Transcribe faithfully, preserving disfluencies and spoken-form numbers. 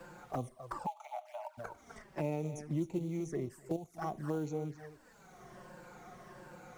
of coconut milk. And you can use a full-fat version.